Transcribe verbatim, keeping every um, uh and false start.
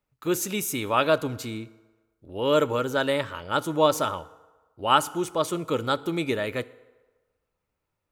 कसली सेवा गा तुमची? वरभर जालें हांगांच उबो आसां हांव. वासपूस पासून करनात तुमी गिरायका